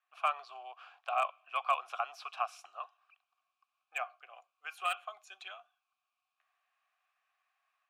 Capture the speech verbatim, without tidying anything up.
anfangen, so da locker uns ranzutasten, ne? Ja, genau. Willst du anfangen, Cynthia?